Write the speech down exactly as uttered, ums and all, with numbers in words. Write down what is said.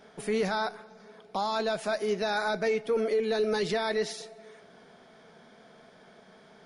فيها قال: فإذا أبيتم إلا المجالس